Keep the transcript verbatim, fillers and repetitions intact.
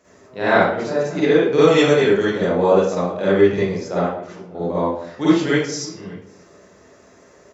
Yeah, precisely. You don't, don't even need to bring their wallets out. Everything is done through mobile, which brings. Mm,